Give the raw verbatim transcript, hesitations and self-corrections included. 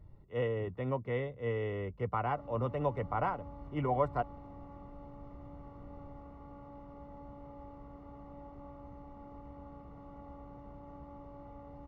eh, tengo que, eh, que parar o no tengo que parar. Y luego está...